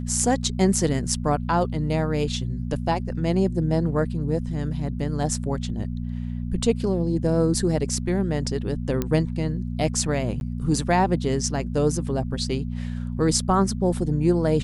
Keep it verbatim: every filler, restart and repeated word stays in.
Such incidents brought out in narration the fact that many of the men working with him had been less fortunate, particularly those who had experimented with the Röntgen X-ray, whose ravages, like those of leprosy, were responsible for the mutilation